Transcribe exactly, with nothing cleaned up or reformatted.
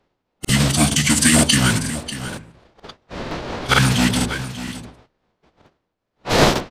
Yumurtalıklı köfte yok yemen. Ben duydum ben.